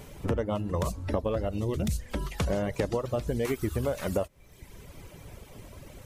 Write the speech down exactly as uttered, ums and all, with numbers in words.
උඩට ගන්නවා. කපලා ගන්නකොට කැපුවට පස්සේ මේකේ කිසිම